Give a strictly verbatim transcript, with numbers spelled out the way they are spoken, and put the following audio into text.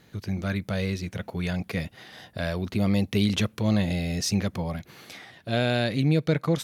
in vari paesi, tra cui anche eh, ultimamente il Giappone e Singapore. Uh, il mio percorso